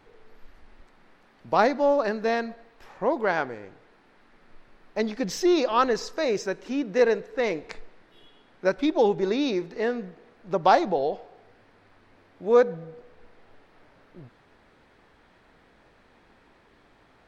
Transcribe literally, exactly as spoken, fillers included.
Bible and then programming. And you could see on his face that he didn't think that people who believed in the Bible would